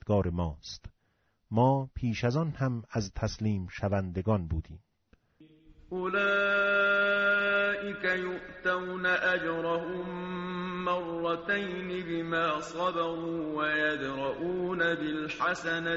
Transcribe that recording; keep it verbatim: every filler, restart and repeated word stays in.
پروردگار ماست. ما پیش از آن هم از تسلیم شوندگان بودیم. اولئک یؤتون اجرهم مرتین بما صبروا و یدرؤون بالحسنة